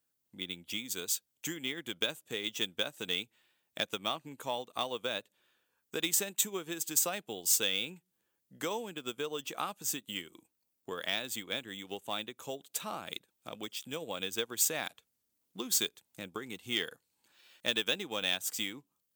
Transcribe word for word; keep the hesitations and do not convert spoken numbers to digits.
meaning Jesus, drew near to Bethphage and Bethany, at the mountain called Olivet, that he sent two of his disciples, saying, Go into the village opposite you, where as you enter you will find a colt tied, on which no one has ever sat. Loose it, and bring it here. And if anyone asks you,